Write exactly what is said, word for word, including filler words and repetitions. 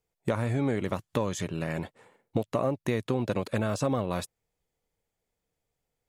ja he hymyilivät toisilleen, mutta Antti ei tuntenut enää samanlaista